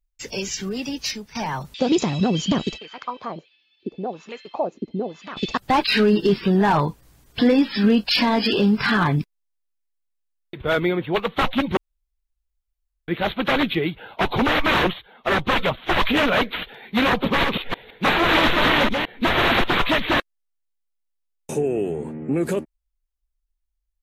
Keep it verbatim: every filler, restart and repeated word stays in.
It's really too pale. The missile knows now it is at all times. It knows this because it knows now it. Battery is low. Please recharge in time. Birmingham, if you want the fucking hospitality, I'll come out my house and I'll break your fucking legs, you know, push! No, no, fucking...